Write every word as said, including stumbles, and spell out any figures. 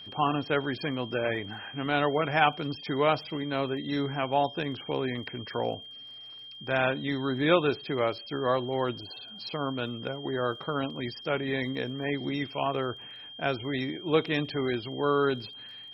upon us every single day. No matter what happens to us, we know that you have all things fully in control. That you reveal this to us through our Lord's sermon that we are currently studying. And may we, Father, as we look into His words,